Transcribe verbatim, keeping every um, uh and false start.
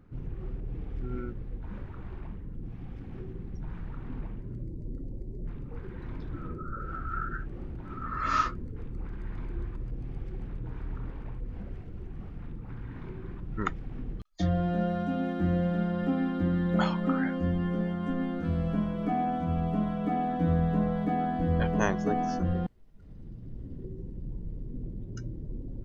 Hmm. F nine's like something.